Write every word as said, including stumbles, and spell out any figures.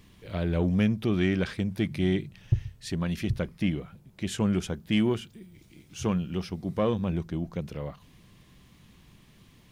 al aumento de la gente que se manifiesta activa. ¿Qué son los activos? Son los ocupados más los que buscan trabajo.